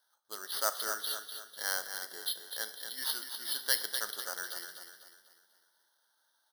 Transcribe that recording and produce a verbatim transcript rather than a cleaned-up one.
the receptors and mitigation. And you should, you should think in terms of energy.